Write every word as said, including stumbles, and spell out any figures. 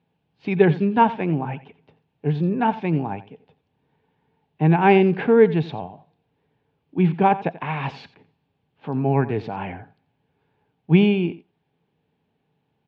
See, there's nothing like it. There's nothing like it. And I encourage us all, we've got to ask for more desire. We,